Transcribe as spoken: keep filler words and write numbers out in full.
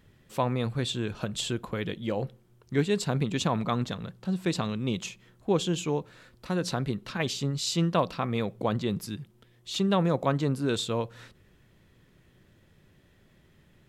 方面会是很吃亏的。有有一些产品就像我们刚刚讲的，它是非常的 niche， 或者是说它的产品太新，新到它没有关键字，新到没有关键字的时候，